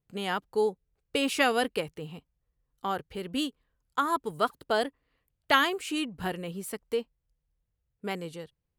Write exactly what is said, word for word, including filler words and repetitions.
اپنے آپ کو پیشہ ور کہتے ہیں اور پھر بھی آپ وقت پر ٹائم شیٹ بھر نہیں سکتے۔ (مینیجر)